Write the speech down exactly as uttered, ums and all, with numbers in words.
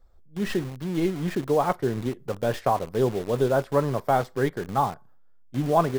you should be you should go after and get the best shot available, whether that's running a fast break or not. You want to